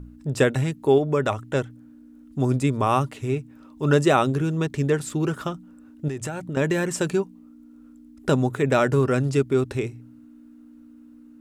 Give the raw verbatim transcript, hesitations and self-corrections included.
जॾहिं को बि डाक्टर मुंहिंजी माउ खे उन जे आङिरियुनि में थींदड़ सूर खां निजात न ॾियारे सघियो, त मूंखे ॾाढो रंज पियो थिए।